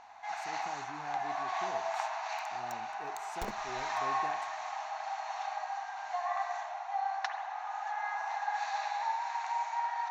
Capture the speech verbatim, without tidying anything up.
sometimes you have with your kids. Um, at some point, they've got